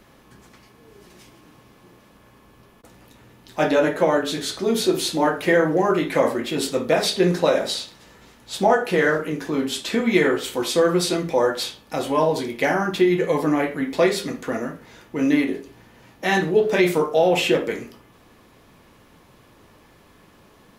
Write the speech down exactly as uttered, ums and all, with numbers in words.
IdentiCard's exclusive SmartCare warranty coverage is the best in class. SmartCare includes two years for service and parts, as well as a guaranteed overnight replacement printer when needed. And we'll pay for all shipping.